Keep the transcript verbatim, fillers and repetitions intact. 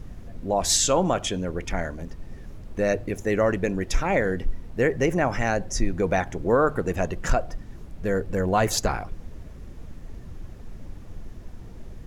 lost so much in their retirement that if they'd already been retired, they've now had to go back to work, or they've had to cut their, their lifestyle.